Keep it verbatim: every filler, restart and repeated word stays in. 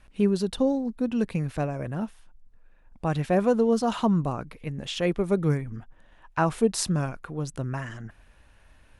He was a tall, good-looking fellow enough, but if ever there was a humbug in the shape of a groom, Alfred Smirk was the man.